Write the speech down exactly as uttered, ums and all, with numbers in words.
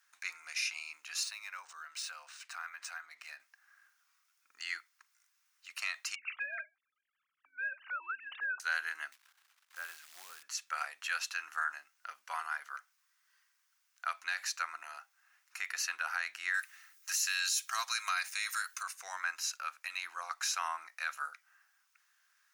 machine, just singing over himself time and time again. You you can't teach that. That in him. That is Woods by Justin Vernon of Bon Iver. Up next, I'm going to kick us into high gear. This is probably my favorite performance of any rock song ever.